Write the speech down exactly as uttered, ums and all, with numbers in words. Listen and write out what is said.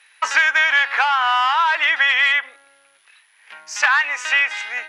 Sızdır kalbim sensizlik.